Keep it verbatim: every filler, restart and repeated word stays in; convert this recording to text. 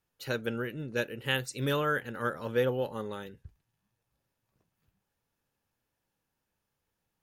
have been written that enhance Emailer and are available online.